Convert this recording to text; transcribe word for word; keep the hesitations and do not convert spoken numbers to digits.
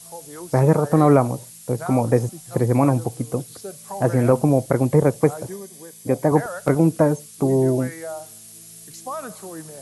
Pues hace rato no hablamos, entonces como desestresémonos un poquito, haciendo como preguntas y respuestas. Yo te hago preguntas, tú